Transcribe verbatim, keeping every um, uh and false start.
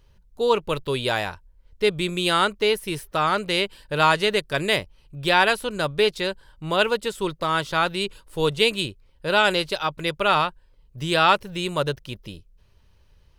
घोर परतोई आया ते बामियान ते सिस्तान दे राजें दे कन्नै यारां सौ नब्बै च मर्व च सुल्तान शाह दी फौजें गी र्‌हाने च अपने भ्राऽ घियाथ दी मदद कीती।